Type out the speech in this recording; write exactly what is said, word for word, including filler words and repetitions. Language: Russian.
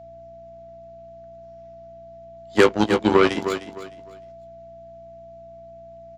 Я буду говорить.